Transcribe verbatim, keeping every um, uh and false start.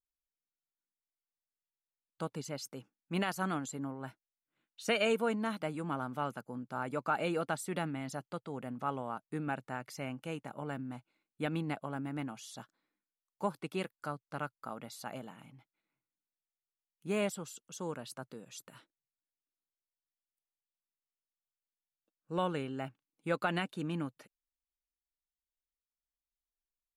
Totisesti, minä sanon sinulle, se ei voi nähdä Jumalan valtakuntaa, joka ei ota sydämeensä totuuden valoa ymmärtääkseen, keitä olemme ja minne olemme menossa, kohti kirkkautta rakkaudessa eläen. Jeesus suuresta työstä. Lolille, joka näki minut